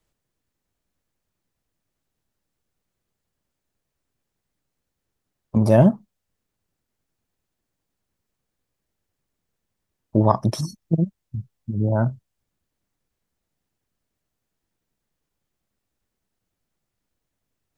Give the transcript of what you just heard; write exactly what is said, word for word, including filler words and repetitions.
¿Ya? Guau, ya.